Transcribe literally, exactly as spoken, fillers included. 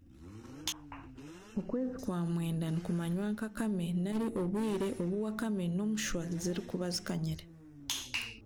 Okwezi kwa mwenda nikumanywa nka kame nari obwire obu wakame n'omushwa zirikubazikanyire.